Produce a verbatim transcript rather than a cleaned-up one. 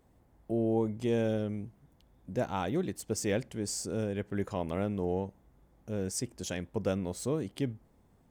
Og eh, det er jo litt spesielt hvis eh, republikanerne nå eh, sikter seg inn på den også, ikke